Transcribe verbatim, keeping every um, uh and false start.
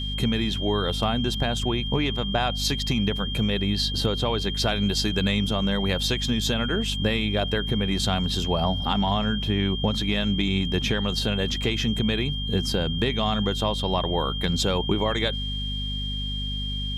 committees were assigned this past week. We have about sixteen different committees, so it's always exciting to see the names on there. We have six new senators. They got their committee assignments as well. I'm honored to once again be the chairman of the Senate Education Committee. It's a big honor, but it's also a lot of work. And so we've already got